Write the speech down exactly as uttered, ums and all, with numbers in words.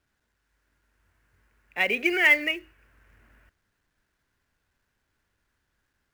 оригинальный